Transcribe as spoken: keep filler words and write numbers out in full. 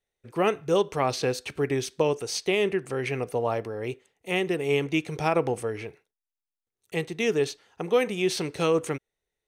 the Grunt build process to produce both a standard version of the library and an A M D compatible version. And to do this, I'm going to use some code from